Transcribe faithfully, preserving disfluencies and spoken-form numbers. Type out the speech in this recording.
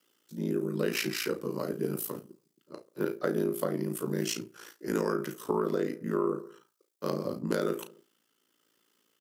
need a relationship of identifying, uh, identifying information in order to correlate your uh, medical